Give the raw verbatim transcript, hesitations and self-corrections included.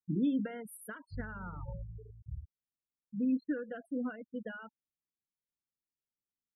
Liebe Sascha, wie schön, dass du heute da